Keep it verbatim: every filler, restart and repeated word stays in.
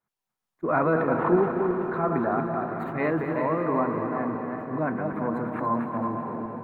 To avoid a coup, Kabila expelled all Rwandan and Uganda forces from Congo.